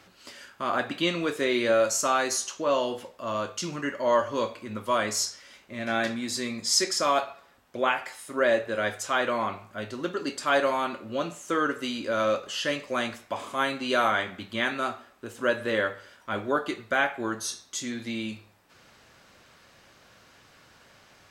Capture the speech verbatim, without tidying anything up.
Uh, I begin with a uh, size twelve uh, two hundred R hook in the vise, and I'm using six aught black thread that I've tied on. I deliberately tied on one third of the uh, shank length behind the eye, began the, the thread there. I work it backwards to the